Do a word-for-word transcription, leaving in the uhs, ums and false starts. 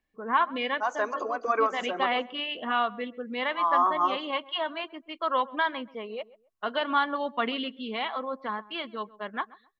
बिल्कुल, हाँ, मेरा भी हाँ सहमत कंसर्न हूँ मैं कुछ तुम्हारी इसी बात से, तरीका सहमत है हूँ। कि हाँ, बिल्कुल, मेरा भी हाँ कंसर्न हाँ यही है कि हमें किसी को रोकना नहीं चाहिए। अगर मान लो वो पढ़ी लिखी है और वो चाहती है जॉब करना,